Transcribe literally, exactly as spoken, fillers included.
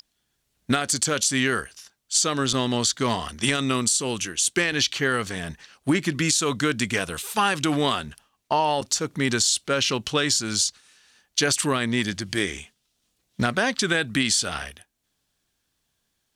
Not to touch the earth. Summer's almost gone. The unknown soldier, Spanish caravan. We could be so good together. Five to one. All took me to special places just where I needed to be. Now back to that B-side.